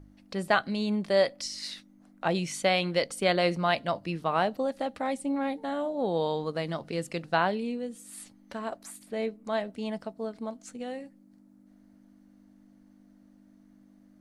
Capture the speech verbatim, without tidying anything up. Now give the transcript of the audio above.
Does that mean that, are you saying that C L Os might not be viable if they're pricing right now, or will they not be as good value as perhaps they might have been a couple of months ago?